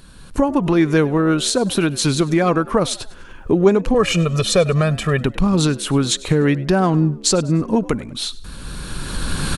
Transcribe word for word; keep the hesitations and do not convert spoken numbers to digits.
Probably there were subsidences of the outer crust. When a portion of the sedimentary deposits was carried down sudden openings.